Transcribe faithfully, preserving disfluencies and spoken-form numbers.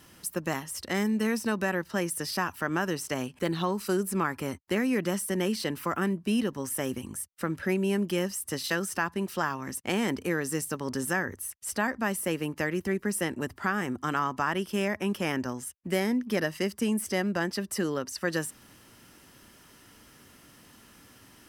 It's the best, and there's no better place to shop for Mother's Day than Whole Foods Market. They're your destination for unbeatable savings, from premium gifts to show-stopping flowers and irresistible desserts. Start by saving thirty-three percent with Prime on all body care and candles. Then get a fifteen-stem bunch of tulips for just